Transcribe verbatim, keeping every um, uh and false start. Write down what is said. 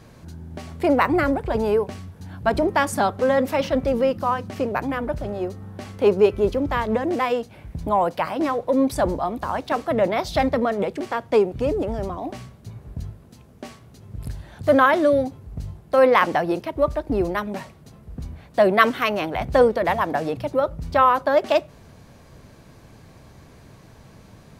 Phiên bản nam rất là nhiều. Và chúng ta search lên Fashion ti vi coi phiên bản nam rất là nhiều. Thì việc gì chúng ta đến đây ngồi cãi nhau um sùm ởm tỏi trong cái The Next Gentleman để chúng ta tìm kiếm những người mẫu. Tôi nói luôn, tôi làm đạo diễn catwalk rất nhiều năm rồi. Từ năm hai nghìn không trăm lẻ bốn tôi đã làm đạo diễn catwalk cho tới cái